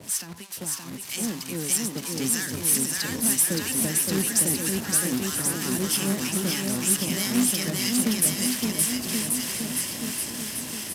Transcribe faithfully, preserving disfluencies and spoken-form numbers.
Stomping flowers and irresistible desserts. Start by thirty percent, thirty percent body care, candles, candles, candles, candles.